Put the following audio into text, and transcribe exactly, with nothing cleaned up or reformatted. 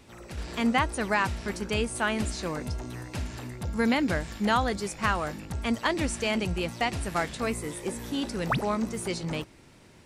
And that's a wrap for today's Science Short. Remember, knowledge is power, and understanding the effects of our choices is key to informed decision-making.